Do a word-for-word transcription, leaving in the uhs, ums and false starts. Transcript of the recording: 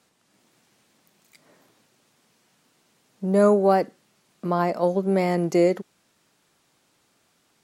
Know what my old man did?